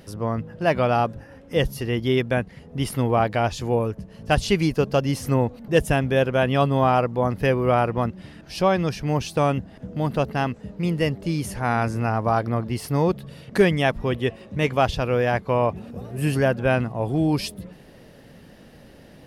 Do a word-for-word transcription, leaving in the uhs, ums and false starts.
Legalább egyszer egy évben disznóvágás volt. Tehát sivított a disznó decemberben, januárban, februárban. Sajnos mostan mondhatnám minden tíz háznál vágnak disznót. Könnyebb, hogy megvásárolják az üzletben a húst.